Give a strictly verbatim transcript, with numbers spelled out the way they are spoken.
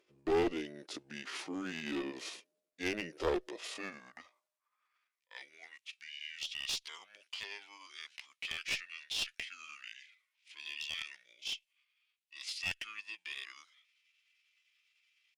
budding to be free of any type of food. I want it to be used as thermal cover and protection and security for those animals. The thicker the better.